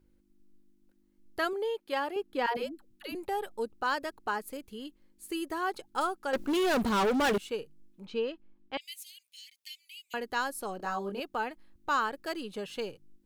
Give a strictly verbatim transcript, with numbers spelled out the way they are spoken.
તમને ક્યારેક ક્યારેક પ્રિન્ટર ઉત્પાદક પાસેથી સીધા જ અકલ્પનીય ભાવ મળશે, જે એમેઝોન પર તમને મળતા સોદાઓને પણ પાર કરી જશે.